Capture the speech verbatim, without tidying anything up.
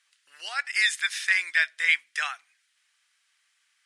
What is the thing that they've done?